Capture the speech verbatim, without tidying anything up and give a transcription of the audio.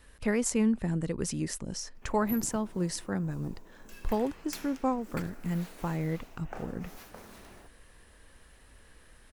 Carrie soon found that it was useless, tore himself loose for a moment, pulled his revolver, and fired upward.